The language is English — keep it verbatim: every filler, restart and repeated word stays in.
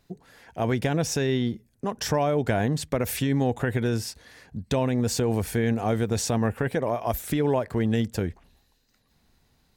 Are we going to see not trial games, but a few more cricketers donning the silver fern over the summer cricket? I, I feel like we need to.